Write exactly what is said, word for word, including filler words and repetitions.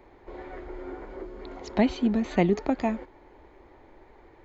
спасибо салют пока